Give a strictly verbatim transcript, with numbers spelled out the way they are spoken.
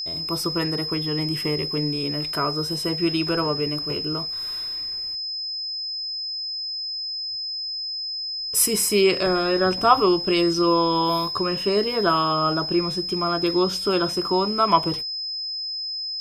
posso prendere quei giorni di ferie, quindi nel caso se sei più libero va bene quello. Sì, sì, eh, in realtà avevo preso come ferie la, la prima settimana di agosto e la seconda, ma perché